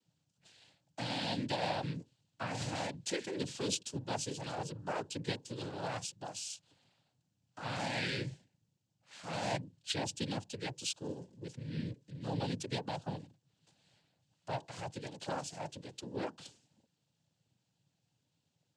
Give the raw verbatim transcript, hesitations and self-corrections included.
And um, I had taken the first two buses, and I was about to get to the last bus. I had just enough to get to school with no money to get back home. But I had to get to class, I had to get to work.